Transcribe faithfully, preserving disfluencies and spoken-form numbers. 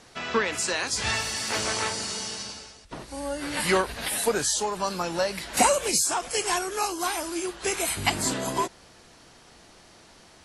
Princess? Your foot is sort of on my leg. Tell me something I don't know, Lyle, you big ass.